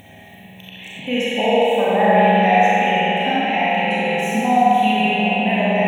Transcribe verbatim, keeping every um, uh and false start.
His old Ferrari has been compacted to a small cube of metal